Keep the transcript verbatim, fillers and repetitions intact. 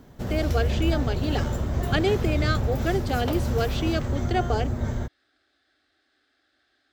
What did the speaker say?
તેર વર્ષીય મહિલા અને તેના ઓગણચાલીસ વર્ષીય પુત્ર પર